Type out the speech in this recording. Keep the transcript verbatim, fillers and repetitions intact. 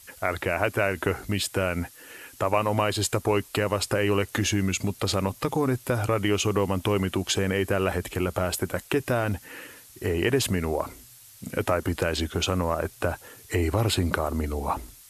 Älkää hätäilkö, mistään tavanomaisesta poikkeavasta ei ole kysymys, mutta sanottakoon, että Radio Sodoman toimitukseen ei tällä hetkellä päästetä ketään, ei edes minua. Tai pitäisikö sanoa, että ei varsinkaan minua.